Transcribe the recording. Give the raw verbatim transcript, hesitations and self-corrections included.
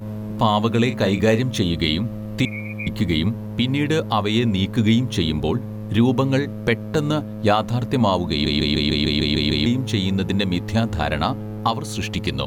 പാവകളെ കൈകാര്യം ചെയ്യുകയും തിരിക്കുകയും പിന്നീട് അവയെ നീക്കുകയും ചെയ്യുമ്പോൾ രൂപങ്ങൾ പെട്ടെന്ന് യാഥാർത്ഥ്യമാവുകയും ചെയ്യുന്നതിൻ്റെ മിഥ്യാധാരണ അവർ സൃഷ്ടിക്കുന്നു.